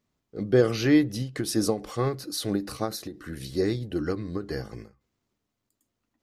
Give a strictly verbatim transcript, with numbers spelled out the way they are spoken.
Berger dit que ces empreintes sont les traces les plus vieilles de l'homme moderne.